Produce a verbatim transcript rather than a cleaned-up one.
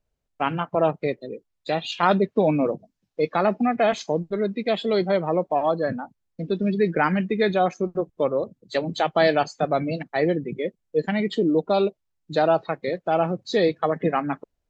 রান্না করা হয়ে থাকে, যার স্বাদ একটু অন্যরকম। এই কালাভুনাটা শহরের দিকে আসলে ওইভাবে ভালো পাওয়া যায় না, কিন্তু তুমি যদি গ্রামের দিকে যাওয়া শুরু করো, যেমন চাপায়ের রাস্তা বা মেইন হাইওয়ের দিকে, এখানে কিছু লোকাল যারা থাকে তারা হচ্ছে এই খাবারটি রান্না করে।